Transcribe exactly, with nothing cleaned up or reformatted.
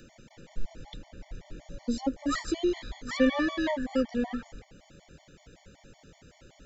Запусти зеленое видео.